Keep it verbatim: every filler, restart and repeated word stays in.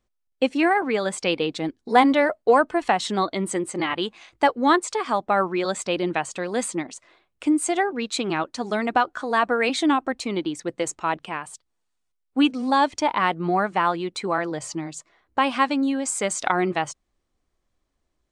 If you're a real estate agent, lender, or professional in Cincinnati that wants to help our real estate investor listeners, consider reaching out to learn about collaboration opportunities with this podcast. We'd love to add more value to our listeners by having you assist our investors.